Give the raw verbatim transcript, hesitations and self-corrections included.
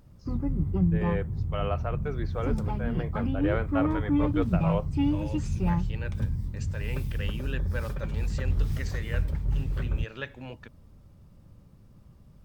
de, pues, para las artes visuales. A mí también me encantaría aventarme mi propio tarot. No, imagínate, estaría increíble, pero también siento que sería imprimirle como que